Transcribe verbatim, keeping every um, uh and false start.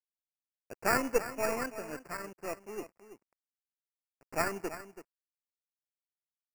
A time to plant and a time to uproot. A time to